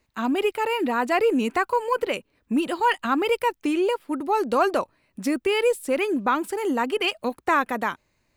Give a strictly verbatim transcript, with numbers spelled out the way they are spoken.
America ᱨᱮᱱ ᱨᱟᱡᱽᱟᱹᱨᱤ ᱱᱮᱛᱟ ᱠᱚ ᱢᱩᱫᱽᱨᱮ ᱢᱤᱫᱦᱚᱲ ᱟᱢᱮᱨᱤᱠᱟ ᱛᱤᱨᱞᱟᱹ ᱯᱷᱩᱴᱵᱚᱞ ᱫᱚᱞ ᱫᱚ ᱡᱟᱹᱛᱤᱭᱟᱹᱨᱤ ᱥᱮᱨᱮᱧ ᱵᱟᱝ ᱥᱮᱨᱮᱧ ᱞᱟᱹᱜᱤᱫ ᱮ ᱚᱠᱛᱟ ᱟᱠᱟᱫᱟ ᱾